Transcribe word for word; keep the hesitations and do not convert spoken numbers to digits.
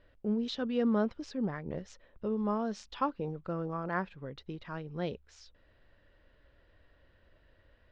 We shall be a month with Sir Magnus, but Mamma is talking of going on afterward to the Italian lakes.